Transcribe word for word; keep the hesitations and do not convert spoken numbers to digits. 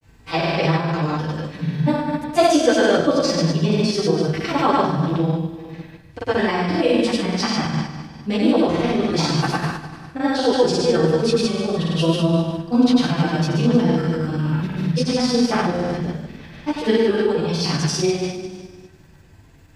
还非常高的。那在这个过程里面，其实我们看到了很多本来对于传产没有太多的想法。那时候我记得我父亲跟我说说，工厂要要经过那个可能，其实他是这样的，他觉得如果你们想这些。